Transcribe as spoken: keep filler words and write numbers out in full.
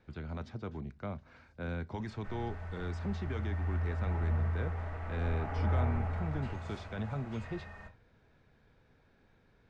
제가 하나 찾아보니까 에, 거기서도 에, 삼십여 개국을 대상으로 했는데 에, 주간 평균 독서 시간이 한국은 세 시